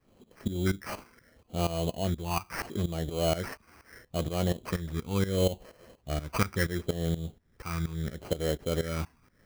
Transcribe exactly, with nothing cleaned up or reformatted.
leaks um, on blocks in my garage. I'd run it, change the oil, uh, check everything, timing, et cetera, et cetera.